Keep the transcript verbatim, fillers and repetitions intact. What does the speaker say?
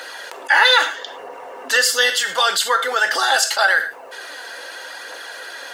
Ah! This lantern bug's working with a glass cutter.